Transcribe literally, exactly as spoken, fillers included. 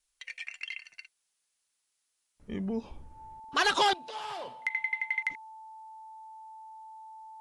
Ibu. Mana konto?